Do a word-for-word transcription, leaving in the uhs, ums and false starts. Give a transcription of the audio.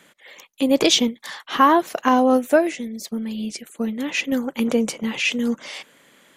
In addition, half-hour versions were made for national and international